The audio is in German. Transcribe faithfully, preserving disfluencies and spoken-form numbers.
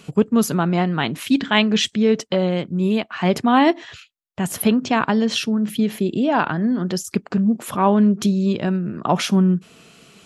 Rhythmus immer mehr in meinen Feed reingespielt. Äh, nee, halt mal. Das fängt ja alles schon viel, viel eher an. Und es gibt genug Frauen, die ähm, auch schon